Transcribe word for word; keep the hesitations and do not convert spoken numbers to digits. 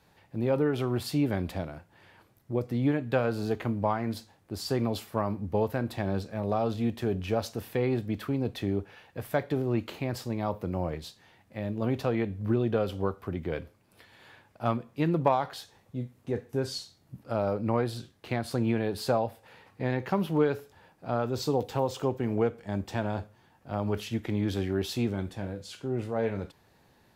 and the other is a receive antenna. What the unit does is it combines the signals from both antennas and allows you to adjust the phase between the two, effectively canceling out the noise. And let me tell you, it really does work pretty good. Um, in the box, you get this uh, noise canceling unit itself, and it comes with uh, this little telescoping whip antenna, um, which you can use as your receive antenna. It screws right in the